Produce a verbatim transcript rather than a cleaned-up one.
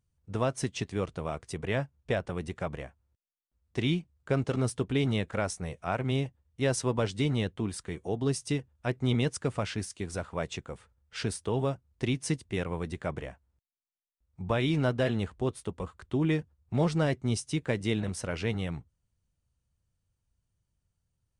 двадцать четвёртого октября — пятого декабря. три. Контрнаступление Красной армии и освобождение Тульской области от немецко-фашистских захватчиков шестого — тридцать первого декабря. Бои на дальних подступах к Туле можно отнести к отдельным сражениям